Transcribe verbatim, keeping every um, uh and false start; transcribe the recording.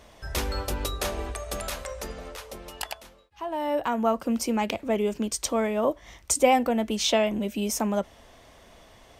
Hello and welcome to my Get Ready With Me tutorial. Today I'm going to be sharing with you some of the